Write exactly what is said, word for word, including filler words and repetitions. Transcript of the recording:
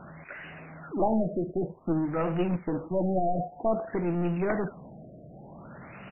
L'anno successivo vinse il premio Oscar per il miglior